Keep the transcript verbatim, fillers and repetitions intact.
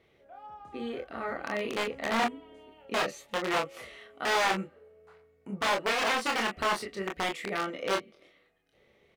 B R I A N. Yes, there we go. Um, but we're also going to post it to the Patreon. It,